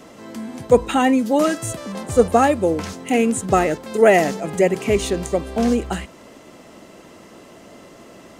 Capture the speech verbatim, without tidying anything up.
For Piney Woods, survival hangs by a thread of dedication from only a